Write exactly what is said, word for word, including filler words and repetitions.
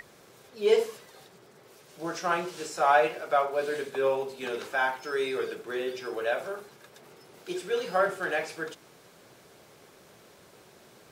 If we're trying to decide about whether to build, you know, the factory or the bridge or whatever, it's really hard for an expert